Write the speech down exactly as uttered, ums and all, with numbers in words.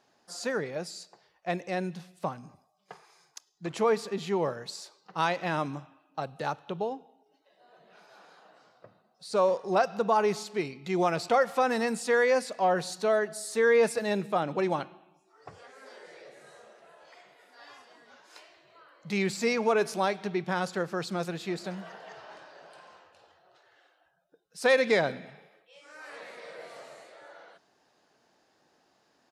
serious and end fun. The choice is yours. I am adaptable. So let the body speak. Do you want to start fun and end serious, or start serious and end fun? What do you want? Do you see what it's like to be pastor of First Methodist Houston? Say it again.